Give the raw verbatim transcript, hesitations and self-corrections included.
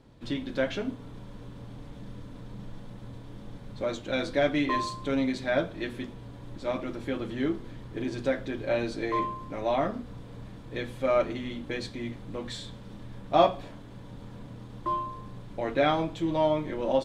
fatigue detection. So as, as Gabby is turning his head, if it is out of the field of view, it is detected as a, an alarm. If uh, he basically looks up or down too long, it will also